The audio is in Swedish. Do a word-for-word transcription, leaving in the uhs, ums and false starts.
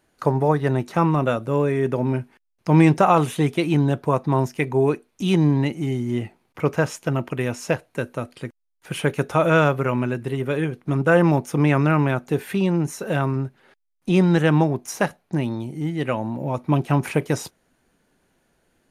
konvojen i Kanada, då är ju de, de är ju inte alls lika inne på att man ska gå in i protesterna på det sättet att liksom försöka ta över dem eller driva ut. Men däremot så menar de att det finns en inre motsättning i dem och att man kan försöka